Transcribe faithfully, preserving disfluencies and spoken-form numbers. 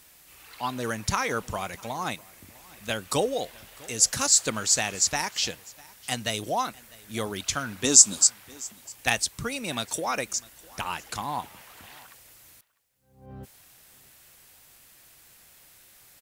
on their entire product line. Their goal is customer satisfaction, and they want your return business. That's premium aquatics dot com.